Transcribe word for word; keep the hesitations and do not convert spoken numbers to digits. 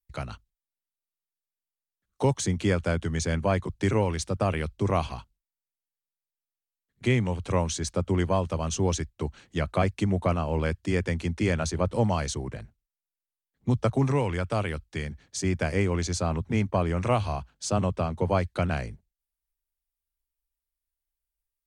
aikana. Coxin kieltäytymiseen vaikutti roolista tarjottu raha. Game of Thronesista tuli valtavan suosittu ja kaikki mukana olleet tietenkin tienasivat omaisuuden. Mutta kun roolia tarjottiin, siitä ei olisi saanut niin paljon rahaa, sanotaanko vaikka näin.